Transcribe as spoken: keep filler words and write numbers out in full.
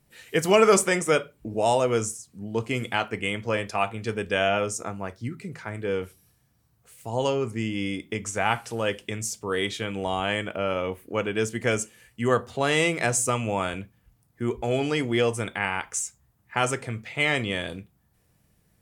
It's one of those things that while I was looking at the gameplay and talking to the devs, I'm like, you can kind of follow the exact like inspiration line of what it is, because you are playing as someone who only wields an axe, has a companion,